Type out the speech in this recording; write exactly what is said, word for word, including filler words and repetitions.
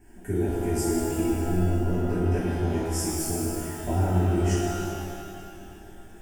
Következő kép hónapban döntenek majd szétszólt pármilliós